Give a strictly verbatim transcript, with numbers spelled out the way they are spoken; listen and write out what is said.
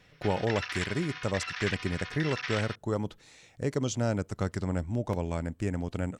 ollakin riittävästi, tietenkin niitä grillattuja herkkuja, mutta eikä myös näin, että kaikki tämmöinen mukavanlainen pienimuotoinen